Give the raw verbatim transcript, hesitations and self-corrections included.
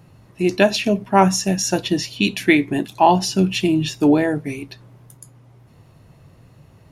The industrial process such as heat treatment also changed the wear rate.